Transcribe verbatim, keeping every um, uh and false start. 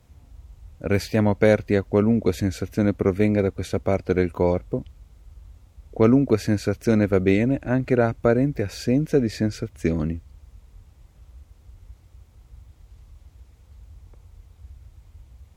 Restiamo aperti a qualunque sensazione provenga da questa parte del corpo. Qualunque sensazione va bene, anche la apparente assenza di sensazioni.